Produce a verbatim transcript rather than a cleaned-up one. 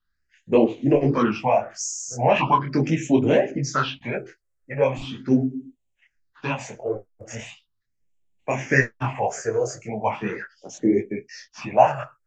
Donc, ils n'ont pas le choix. Moi, je crois plutôt qu'il faudrait qu'ils sachent qu'ils doivent surtout faire ce qu'on dit. Pas faire forcément ce qu'ils n'ont pas faire. Parce que c'est là